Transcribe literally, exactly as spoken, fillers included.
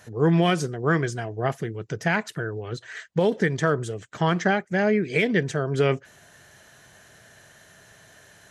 room was, and the room is now roughly what the taxpayer was, both in terms of contract value and in terms of